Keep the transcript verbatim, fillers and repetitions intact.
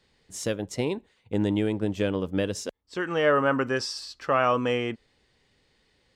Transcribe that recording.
seventeen in the New England Journal of Medicine. Certainly I remember this trial made